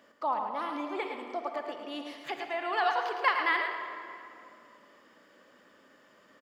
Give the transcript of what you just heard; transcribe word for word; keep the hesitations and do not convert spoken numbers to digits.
ก่อนหน้านี้ก็ยังเป็นตัวปกติดีใครจะไปรู้เลยว่าเขาคิดแบบนั้น